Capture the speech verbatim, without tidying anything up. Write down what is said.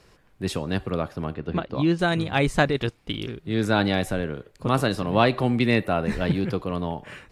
でしょうね、プロダクトマーケットフィットは、まあ、ユーザーに愛されるっていう、うん、ユーザーに愛される、まさにその Y コンビネーターが言うところの